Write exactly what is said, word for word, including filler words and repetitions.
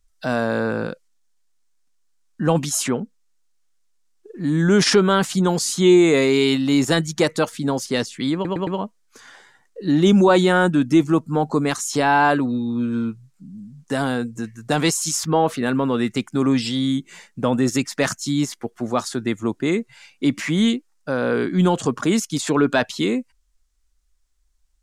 euh, l'ambition, le chemin financier et les indicateurs financiers à suivre, les moyens de développement commercial ou d'investissement finalement dans des technologies, dans des expertises pour pouvoir se développer, et puis euh, une entreprise qui sur le papier